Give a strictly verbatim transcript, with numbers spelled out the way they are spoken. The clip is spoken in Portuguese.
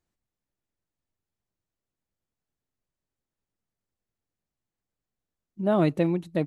Não, e tem muito tempo.